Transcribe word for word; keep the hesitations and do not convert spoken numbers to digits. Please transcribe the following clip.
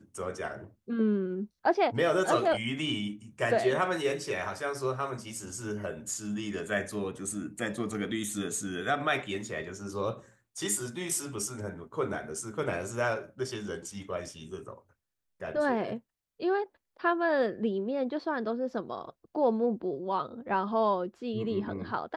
怎么讲？嗯，而且没有那种而且余力，感觉他对们演起来好像说他们其实是很吃力的在做，就是在做这个律师的事。那麦克演起来就是说，其实律师不是很困难的事，困难的是他那些人际关系这种感觉。对，因为他们里面就算都是什么过目不忘，然后记忆嗯力嗯嗯，很好，